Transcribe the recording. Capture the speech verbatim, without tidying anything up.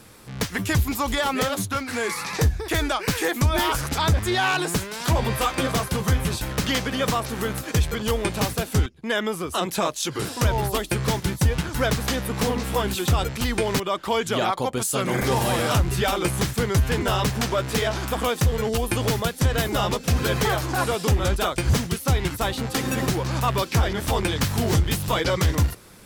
Wir kiffen so gerne. Nee, das stimmt nicht. Kinder, kiffen nicht. Anti-alles. Komm und sag mir, was du willst. Ich gebe dir, was du willst. Ich bin jung und hast erfüllt. Nemesis, untouchable. Rap ist euch zu kompliziert. Rap ist mir zu kundenfreundlich. Hat Kliwon oder Kolja. Jakob ist ein Ungeheuer. Anti-alles, du findest den Namen pubertär. Doch läufst ohne Hose rum, als wär dein Name Puderbär oder Donald Duck. Du bist eine Zeichentrickfigur, aber keine von den Coolen wie Spider-Man und